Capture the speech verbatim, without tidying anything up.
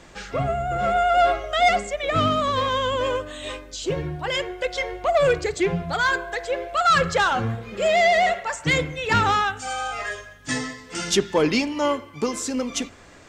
Шумная семья. Чимпалетта, чимпалуча, чимпалатта, чимпалача. И последняя. Чиполлино был сыном Чип...